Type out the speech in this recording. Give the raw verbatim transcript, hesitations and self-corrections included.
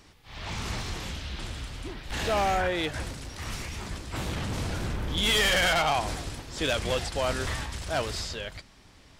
Die! Yeah! See that blood splatter? That was sick.